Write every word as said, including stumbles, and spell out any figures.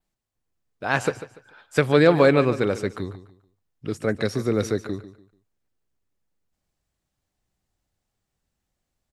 Ah, se, se ponían buenos los de la secu. Los trancazos de la secu.